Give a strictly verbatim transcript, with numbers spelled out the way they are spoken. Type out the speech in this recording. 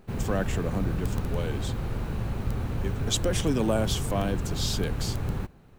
fractured a hundred different ways. If, especially the last five to six.